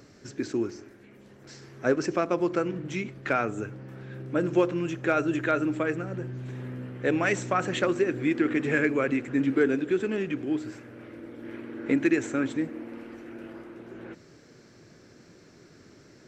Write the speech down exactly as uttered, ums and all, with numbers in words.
as pessoas. Aí você fala para votar no de casa. Mas não vota no de casa, o de casa não faz nada. É mais fácil achar o Zé Vitor, que é de Araguari, aqui dentro de Uberlândia, do que o seu Nenê de Bolsas. É interessante, né?